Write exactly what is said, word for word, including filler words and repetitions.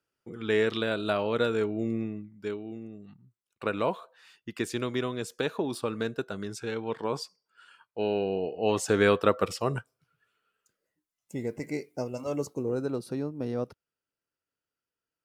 leerle a la hora de un, de un reloj, y que si uno mira un espejo, usualmente también se ve borroso o, o se ve otra persona. Fíjate que hablando de los colores de los sueños me lleva a